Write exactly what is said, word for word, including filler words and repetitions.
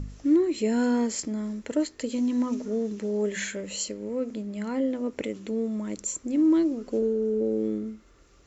Ну ясно, просто я не могу больше всего гениального придумать, не могу.